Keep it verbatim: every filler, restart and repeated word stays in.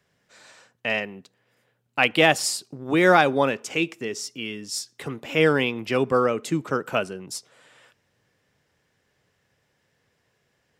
And I guess where I want to take this is comparing Joe Burrow to Kirk Cousins.